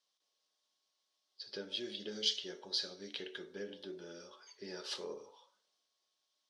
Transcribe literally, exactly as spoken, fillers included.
C'est un vieux village qui a conservé quelques belles demeures et un fort.